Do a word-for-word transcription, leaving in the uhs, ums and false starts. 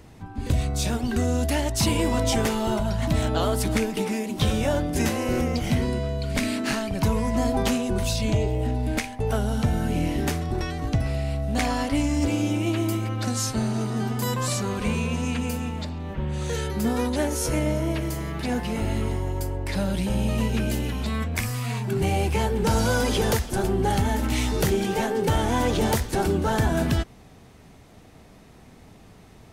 전부 다 지워줘. 어설프게 그린 기억들 하나도 남김없이 oh yeah. 나를 이끈 숨소리 멍한 새벽의 거리. 내가 너였던 날 네가 나였던 밤